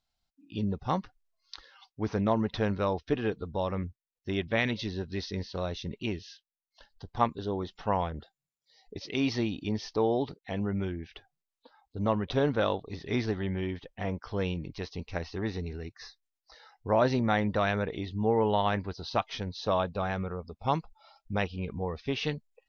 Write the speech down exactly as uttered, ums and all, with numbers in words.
in the pump with a non-return valve fitted at the bottom. The advantages of this installation is the pump is always primed. It's easily installed and removed. The non-return valve is easily removed and cleaned just in case there is any leaks. Rising main diameter is more aligned with the suction side diameter of the pump, making it more efficient.